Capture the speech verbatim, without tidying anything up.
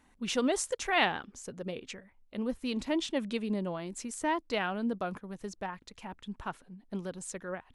"We shall miss the tram," said the Major, and with the intention of giving annoyance he sat down in the bunker with his back to Captain Puffin and lit a cigarette.